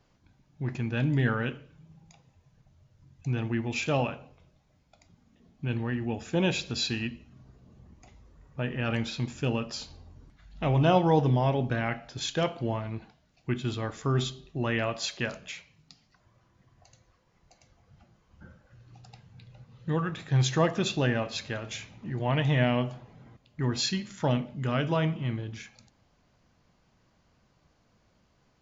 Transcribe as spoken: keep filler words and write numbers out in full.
We can then mirror it, and then we will shell it. And then we will finish the seat by adding some fillets. I will now roll the model back to step one, which is our first layout sketch. In order to construct this layout sketch, you want to have your seat front guideline image